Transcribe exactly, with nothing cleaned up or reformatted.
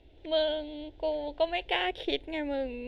มึงกูก็ไม่กล้าคิดไงมึง